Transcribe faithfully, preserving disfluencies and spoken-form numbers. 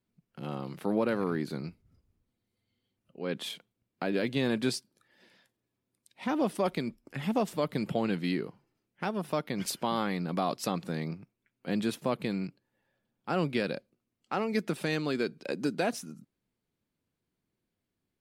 um, for whatever reason. Which, I, again, it just have a fucking have a fucking point of view, have a fucking spine about something, and just fucking. I don't get it. I don't get the family that that's.